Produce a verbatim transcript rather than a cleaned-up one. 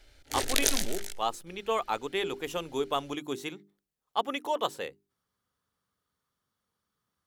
আপুনিতো মোক পাঁচ মিনিটৰ আগতেই লোকেশ্যন গৈ পাম বুলি কৈছিল। আপুনি ক'ত আছে?